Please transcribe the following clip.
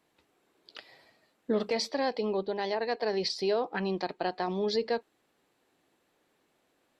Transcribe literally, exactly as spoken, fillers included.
L'orquestra ha tingut una llarga tradició en interpretar música